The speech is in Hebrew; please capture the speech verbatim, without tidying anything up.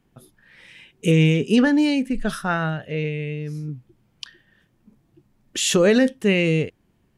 אם אני הייתי ככה שואלת